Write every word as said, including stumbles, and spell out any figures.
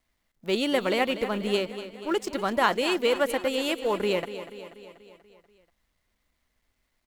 வெயில்ல விளையாடிட்டு வந்தியே, குளிச்சிட்டு வந்து அதே வேர்வை சட்டையே போடுறியேடா.